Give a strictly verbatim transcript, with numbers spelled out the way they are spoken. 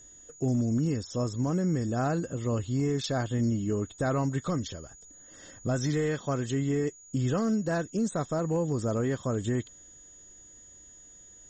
عمومی سازمان ملل راهی شهر نیویورک در آمریکا می شود. وزیر خارجه ایران در این سفر با وزرای خارجه